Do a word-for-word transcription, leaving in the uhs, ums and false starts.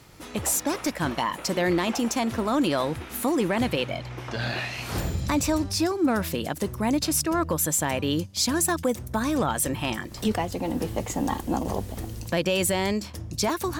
Expect to come back to their nineteen ten Colonial fully renovated. Dang. Until Jill Murphy of the Greenwich Historical Society shows up with bylaws in hand. You guys are going to be fixing that in a little bit. By day's end, Jeff will have